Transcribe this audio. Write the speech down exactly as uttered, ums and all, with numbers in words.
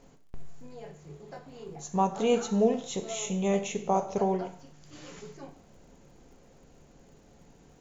смотреть мультик щенячий патруль